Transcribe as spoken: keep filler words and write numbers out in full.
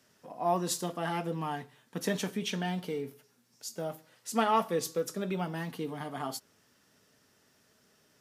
all this stuff I have in my potential future man cave stuff. It's my office, but it's going to be my man cave when I have a house.